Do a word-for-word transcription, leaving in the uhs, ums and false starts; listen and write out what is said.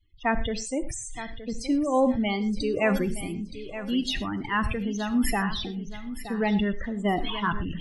Chapter six. Chapter the two six, old men do everything, do everything, each one after his own fashion, to render Cosette happy.